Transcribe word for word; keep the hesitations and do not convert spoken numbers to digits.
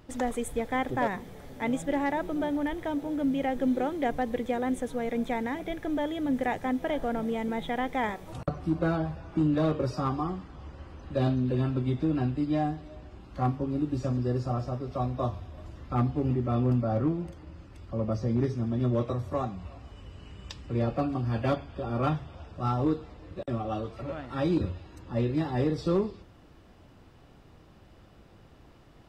Basis Jakarta. Anies berharap pembangunan Kampung Gembira Gembrong dapat berjalan sesuai rencana dan kembali menggerakkan perekonomian masyarakat. Kita tinggal bersama dan dengan begitu nantinya kampung ini bisa menjadi salah satu contoh kampung dibangun baru, kalau bahasa Inggris namanya waterfront, kelihatan menghadap ke arah laut, eh, laut air, airnya air so